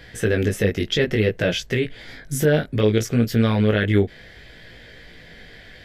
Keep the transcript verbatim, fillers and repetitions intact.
седемдесет и четири етаж три за Българско национално радио.